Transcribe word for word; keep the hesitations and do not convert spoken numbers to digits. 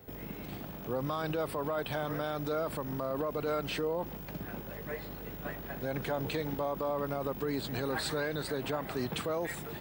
Reminder for right-hand man there from uh, Robert Earnshaw. Then come King Baba and other Breeze and Hill of Slane as they jump the twelfth.